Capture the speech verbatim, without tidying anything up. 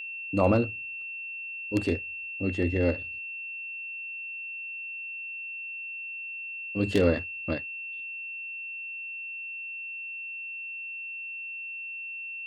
Normal? Ok. Ok, ok, ouais. Ok, ouais. Ouais.